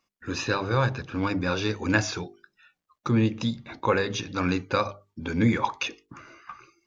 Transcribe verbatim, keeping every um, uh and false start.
Le serveur est actuellement hébergé au Nassau Community College dans l'État de New York.